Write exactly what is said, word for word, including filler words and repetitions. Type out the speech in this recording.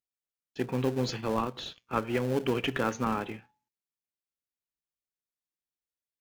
Segundo alguns relatos, havia um odor de gás na área.